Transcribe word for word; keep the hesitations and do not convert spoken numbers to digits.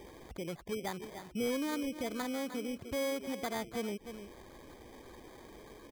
que les cuidan. Me uno a mis hermanos obispos para hacerles